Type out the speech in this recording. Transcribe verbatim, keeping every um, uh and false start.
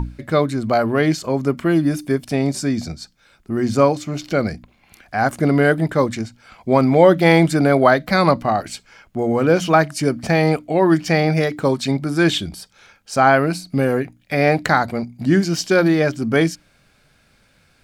coaches by race over the previous fifteen seasons. The results were stunning. African-American coaches won more games than their white counterparts, but were less likely to obtain or retain head coaching positions. Cyrus, Mary, and Cochran used the study as the basis